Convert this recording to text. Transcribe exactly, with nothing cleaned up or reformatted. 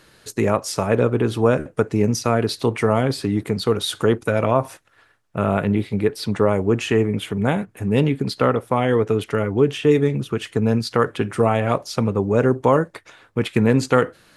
the outside of it is wet, but the inside is still dry. So you can sort of scrape that off, uh, and you can get some dry wood shavings from that. And then you can start a fire with those dry wood shavings, which can then start to dry out some of the wetter bark, which can then start